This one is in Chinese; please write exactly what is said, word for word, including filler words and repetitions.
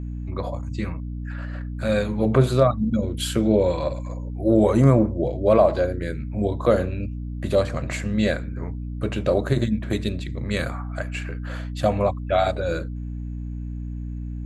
一个环境了。呃，我不知道你有没有吃过，我因为我我老家那边，我个人比较喜欢吃面，我不知道我可以给你推荐几个面啊来吃，像我们老家的。